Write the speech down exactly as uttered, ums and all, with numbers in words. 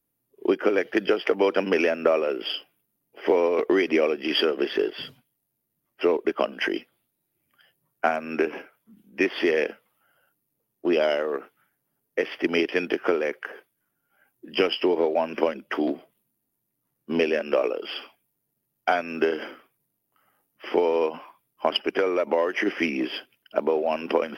we collected just about a million dollars for radiology services throughout the country. And this year, we are estimating to collect just over one point two million dollars. And for hospital laboratory fees, about one point